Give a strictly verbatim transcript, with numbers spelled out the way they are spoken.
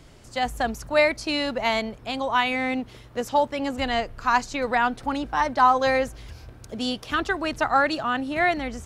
It's just some square tube and angle iron. This whole thing is gonna cost you around twenty-five dollars. The counterweights are already on here and they're just